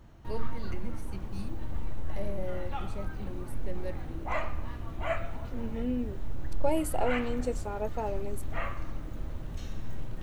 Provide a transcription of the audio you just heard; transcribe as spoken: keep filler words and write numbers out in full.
كل اللي نفسي فيه آه بشكل مستمر. مهم. كويس قوي ان انت تتعرفي على ناس